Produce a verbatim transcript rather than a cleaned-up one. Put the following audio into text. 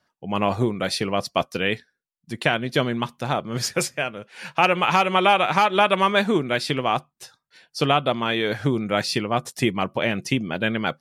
om man har hundra kilowatts batteri. Du kan inte göra min matte här, men vi ska säga nu. Hade man, hade man laddat, laddar man med hundra kilowatt så laddar man ju hundra kilowattimmar på en timme. Den är med.